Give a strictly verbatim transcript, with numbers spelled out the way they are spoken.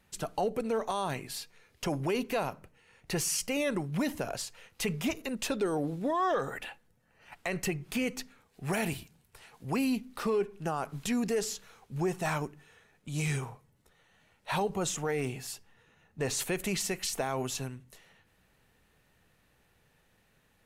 to open their eyes, to wake up, to stand with us, to get into their word, and to get ready. We could not do this without you. Help us raise this fifty-six thousand